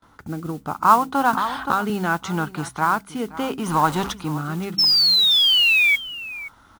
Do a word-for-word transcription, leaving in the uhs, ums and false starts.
grupa autora, ali i način orkestracije te izvođački manir.